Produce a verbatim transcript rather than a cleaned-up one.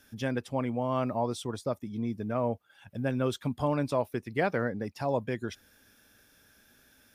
Agenda twenty-one, all this sort of stuff that you need to know. And then those components all fit together and they tell a bigger